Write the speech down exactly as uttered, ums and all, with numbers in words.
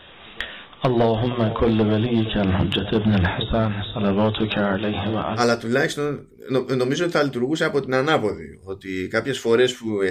اللهم كل وليك الحجة ابن الحسن صلواتك عليه. Αλλά τουλάχιστον νομίζω ότι θα λειτουργούσε από την ανάποδη. Ότι κάποιες φορές που